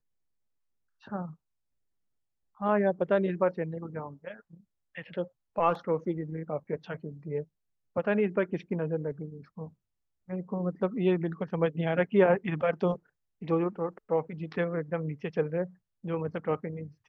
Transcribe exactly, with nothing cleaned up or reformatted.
अच्छा। हाँ यार, पता नहीं इस बार चेन्नई को क्या हो गया है। ऐसे तो पांच ट्रॉफी जीत गई, काफी अच्छा खेलती है। पता नहीं इस बार किसकी नजर लग गई है इसको। मेरे को मतलब ये बिल्कुल समझ नहीं आ रहा कि यार इस बार तो जो जो ट्रॉ- ट्रॉफी जीते हुए एकदम नीचे चल रहे हैं, जो मतलब ट्रॉफी नहीं